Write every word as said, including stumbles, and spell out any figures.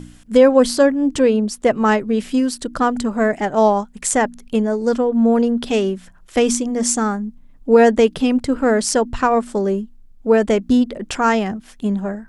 There were certain dreams that might refuse to come to her at all except in a little morning cave facing the sun, where they came to her so powerfully, where they beat a triumph in her.